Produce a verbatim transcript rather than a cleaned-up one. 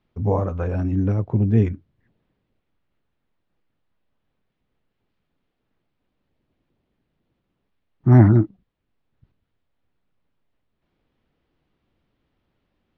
Bu arada yani illa kuru değil. Hı hı.